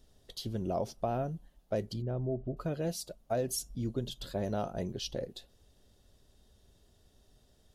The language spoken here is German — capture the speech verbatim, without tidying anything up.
aktiven Laufbahn bei Dinamo Bukarest als Jugendtrainer eingestellt.